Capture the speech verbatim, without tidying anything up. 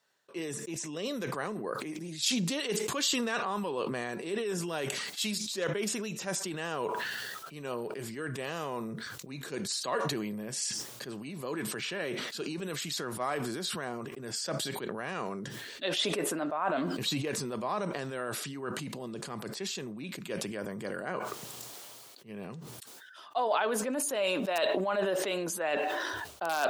is it's laying the groundwork. It, she did. It's pushing that envelope, man. It is like she's. They're basically testing out. You know, if you're down, we could start doing this because we voted for Shea. So even if she survives this round, in a subsequent round, if she gets in the bottom, if she gets in the bottom, and there are fewer people in the competition, we could get together and get her out. You know. Oh, I was going to say that one of the things that uh,